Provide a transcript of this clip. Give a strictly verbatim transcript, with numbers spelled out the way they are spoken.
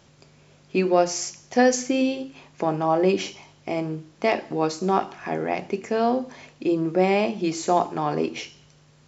he was thirsty for knowledge, and that was not heretical in where he sought knowledge